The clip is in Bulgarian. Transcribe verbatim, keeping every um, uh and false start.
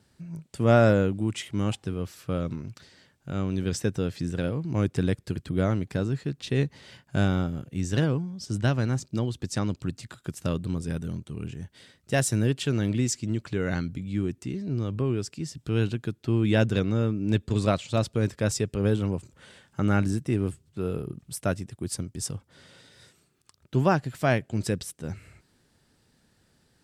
Това го учихме още в а, а, университета в Израел. Моите лектори тогава ми казаха, че а, Израел създава една много специална политика, като става дума за ядреното оръжие. Тя се нарича на английски nuclear ambiguity, но на български се превежда като ядрена непрозрачност. Аз поне така си я превеждам в анализите и в а, статиите, които съм писал. Това каква е концепцията?